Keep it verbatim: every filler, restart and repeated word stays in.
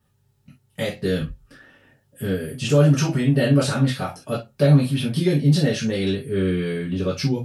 at øh, øh, de står ligesom to pinde. Den anden var samlingskraft. Og der kan man, hvis man kigger i den internationale øh, litteratur,